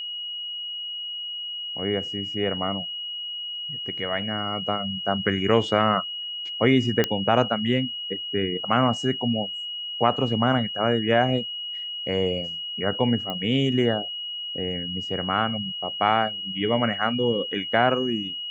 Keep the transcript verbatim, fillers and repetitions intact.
Oiga, sí, sí, hermano. Este, qué vaina tan, tan peligrosa. Oye, y si te contara también, este, hermano, hace como cuatro semanas que estaba de viaje, eh, iba con mi familia, eh, mis hermanos, mi papá, y yo iba manejando el carro